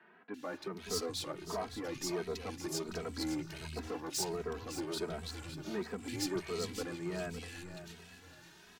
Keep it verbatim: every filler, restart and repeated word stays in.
by some sort of uh, glossy idea that something was going to be a silver bullet or something was going to make something easier for them, but in the end,